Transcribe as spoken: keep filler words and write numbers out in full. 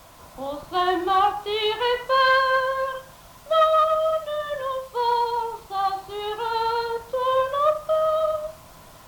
On serait martyr et père, non, de nos forces assurent tous nos peurs.